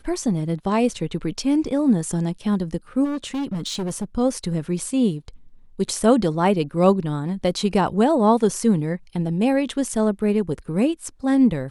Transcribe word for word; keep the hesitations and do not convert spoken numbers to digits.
person had advised her to pretend illness on account of the cruel treatment she was supposed to have received, which so delighted Grognon that she got well all the sooner, and the marriage was celebrated with great splendor